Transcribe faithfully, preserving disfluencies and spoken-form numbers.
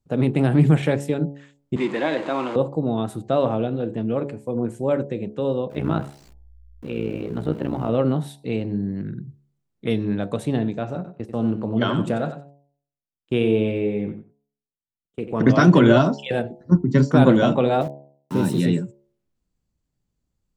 también tenga la misma reacción. Y literal, estaban los dos como asustados hablando del temblor, que fue muy fuerte, que todo. Es más, eh, nosotros tenemos adornos en, en la cocina de mi casa, que son como unas ¿Ya? cucharas, que, que cuando... ¿Pero están colgadas? Quedan, ¿Las cucharas están claro, están colgadas? colgadas. Sí, Ah, sí, ya, sí. ya.